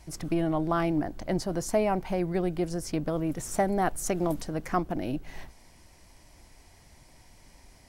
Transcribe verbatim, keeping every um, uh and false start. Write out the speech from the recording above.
It's to be in alignment. And so the Say on Pay really gives us the ability to send that signal to the company